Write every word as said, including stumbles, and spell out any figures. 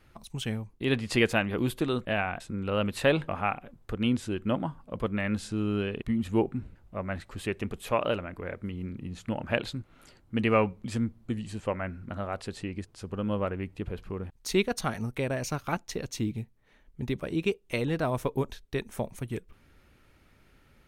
Museum. Et af de tiggertegn, vi har udstillet, er sådan lavet af metal og har på den ene side et nummer, og på den anden side byens våben. Og man kunne sætte dem på tøjet, eller man kunne have dem i en, i en snor om halsen. Men det var jo ligesom beviset for, at man, man havde ret til at tigge, så på den måde var det vigtigt at passe på det. Tiggertegnet gav der altså ret til at tigge, men det var ikke alle, der var forundt den form for hjælp.